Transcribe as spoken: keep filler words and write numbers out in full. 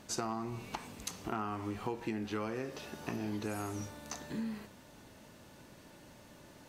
song. Um, we hope you enjoy it, and um,